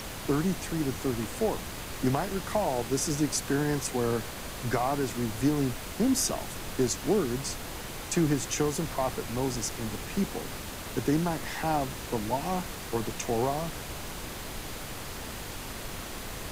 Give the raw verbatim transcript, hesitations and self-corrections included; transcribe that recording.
thirty-three to thirty-four. You might recall this is the experience where God is revealing himself, his words, to his chosen prophet Moses and the people, that they might have the law or the Torah